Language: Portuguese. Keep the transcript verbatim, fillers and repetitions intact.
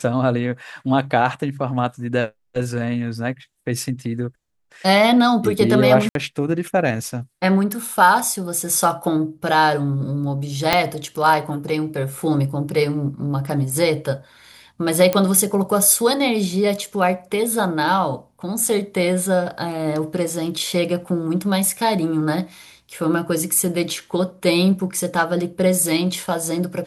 Então, ali, uma carta em formato de de- desenhos, né? Que fez sentido. É, não, porque E também eu é acho que faz toda a diferença. É muito fácil você só comprar um, um objeto, tipo, ai, comprei um perfume, comprei um- uma camiseta, mas aí quando você colocou a sua energia, tipo, artesanal, com certeza é, o presente chega com muito mais carinho, né? Que foi uma coisa que você dedicou tempo, que você estava ali presente, fazendo para